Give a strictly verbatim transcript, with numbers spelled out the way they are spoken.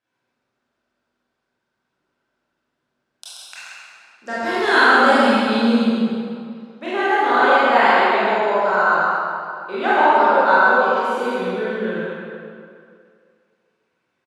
Dakan a ɔda m'enyim yi, me nana na ɔyɛ da a ewia bɔkɔ paa. Ewia bɔkɔ do abɔ ekesi ewimber mber.